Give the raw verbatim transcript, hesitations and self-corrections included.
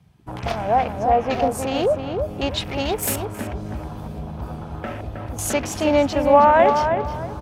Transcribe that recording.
Alright, so as you can see, each piece is sixteen inches wide.